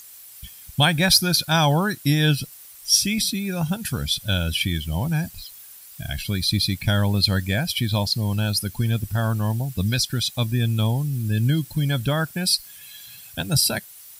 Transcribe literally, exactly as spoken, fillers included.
My guest this hour is Cece the Huntress, as she is known as. Actually, Cece Carroll is our guest. She's also known as the Queen of the Paranormal, the Mistress of the Unknown, the new Queen of Darkness, and the sec